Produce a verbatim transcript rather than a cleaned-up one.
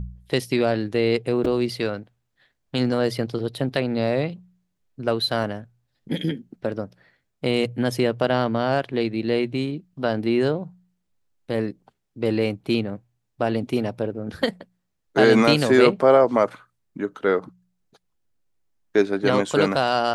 Festival de Eurovisión, mil novecientos ochenta y nueve, Lausana. Perdón. Eh, Nacida para amar, Lady Lady, Bandido, Bel- Valentino. Valentina, perdón. Eh, Valentino, Nacido ¿ve? para amar, yo creo que esa ya me Yo suena. colocaba